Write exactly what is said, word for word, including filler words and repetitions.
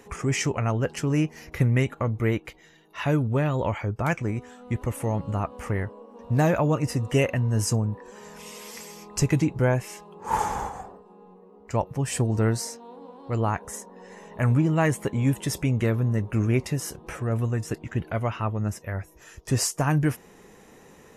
crucial and literally can make or break how well or how badly you perform that prayer. Now I want you to get in the zone. Take a deep breath, drop those shoulders, relax, and realize that you've just been given the greatest privilege that you could ever have on this earth, to stand before